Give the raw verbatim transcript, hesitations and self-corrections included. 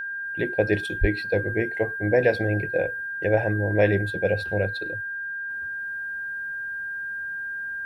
Plikatirtsud võiksid aga kõik rohkem väljas mängida ja vähem oma välimuse pärast muretseda.